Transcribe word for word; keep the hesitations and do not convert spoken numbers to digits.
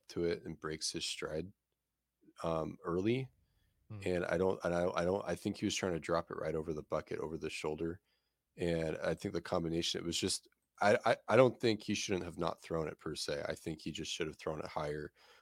to it and breaks his stride um, early. Mm. And I don't, and I, I don't, I think he was trying to drop it right over the bucket, over the shoulder. And I think the combination, it was just, I, I, I don't think he shouldn't have not thrown it per se. I think he just should have thrown it higher